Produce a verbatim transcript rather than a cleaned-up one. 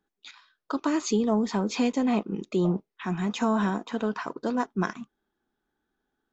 個巴士佬手車真係唔掂，行下錯下錯到頭都甩埋